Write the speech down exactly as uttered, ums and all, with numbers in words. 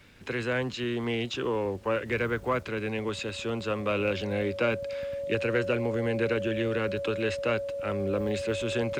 Tres anys i mig o gairebé quatre de negociacions amb la Generalitat i a través del moviment de Ràdio Lliure de tot l'Estat amb l'administració central